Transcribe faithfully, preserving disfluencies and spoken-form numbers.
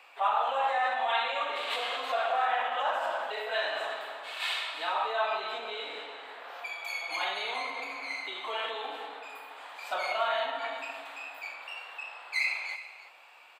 Formula क्या है, minute equal to सत्रह एन प्लस डिफरेंस। यहाँ पे आप लिखेंगे माइन्यूट इक्वल टू सत्रह एन